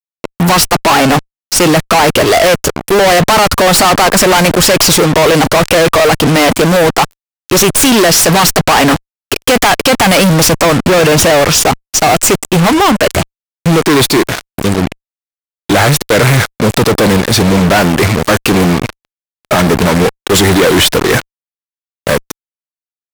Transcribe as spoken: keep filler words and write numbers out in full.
vastapaino sille kaikelle. Et luoja paratkoon, sä oot aika sellainen niin kuin seksisymbolina tuolla keukoillakin meet ja muuta. Ja sit sille se vastapaino. Ketä, ketä ne ihmiset on, joiden seurassa sä oot sit ihan vaan Pete? No tietysti niin kuin läheisperhe, mutta tota niin se mun bändi. Kaikki mun bändit on tosi hyviä ystäviä. Et